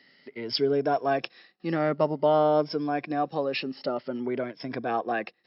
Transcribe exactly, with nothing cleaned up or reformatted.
is really that, like, you know, bubble baths and, like, nail polish and stuff, and we don't think about, like,